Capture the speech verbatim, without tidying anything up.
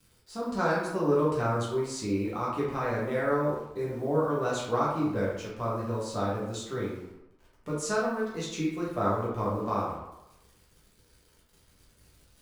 Sometimes the little towns we see occupy a narrow and more or less rocky bench upon the hillside of the stream, but settlement is chiefly found upon the bottom.